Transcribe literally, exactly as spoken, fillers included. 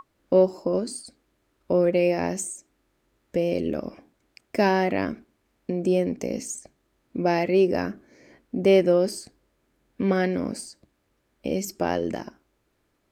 ojos, orejas, pelo, cara, dientes, barriga, dedos, manos, espalda.